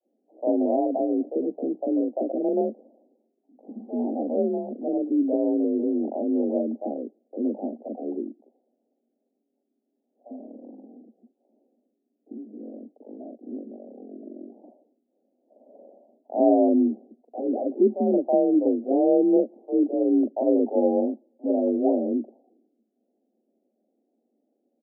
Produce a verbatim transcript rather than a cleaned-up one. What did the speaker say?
for law-abiding citizens from the Second Amendment, probably not going to be donating on your website in the past couple of weeks. So, just let me know. Um, I, I keep trying to find the one freaking article that I want.